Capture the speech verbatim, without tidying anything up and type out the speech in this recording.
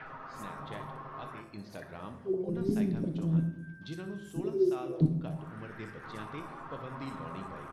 Snapchat ਅਤੇ Instagram ਉਹਨਾਂ ਸਾਈਟਾਂ ਵਿੱਚੋਂ ਹਨ ਜਿਨ੍ਹਾਂ ਨੂੰ ਸੋਲਾਂ ਸਾਲ ਤੋਂ ਘੱਟ ਉਮਰ ਦੇ ਬੱਚਿਆਂ ਤੇ ਪਾਬੰਦੀ ਲਾਉਣੀ ਪਈ।